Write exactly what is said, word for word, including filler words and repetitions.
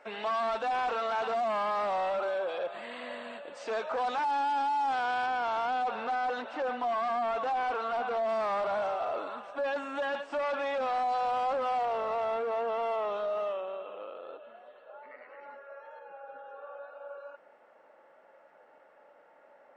مادر نداره چه کنم من که مادر ندارم فضل تو بیار